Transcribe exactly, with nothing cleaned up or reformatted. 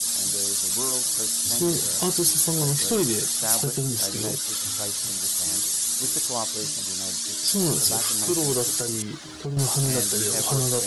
で、アーティストさんが一人で使ってるんですけど、そうなんですよ。フクロウだったり、鳥の羽だったり、お花だっ